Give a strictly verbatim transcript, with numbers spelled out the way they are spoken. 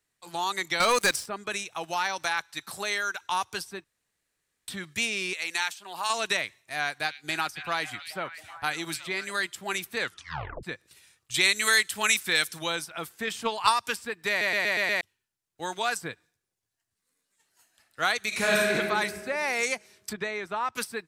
long ago that somebody a while back declared opposite to be a national holiday. Uh, that may not surprise you. So uh, it was January twenty-fifth. January twenty-fifth was official opposite day. Or was it? Right? Because if I say today is opposite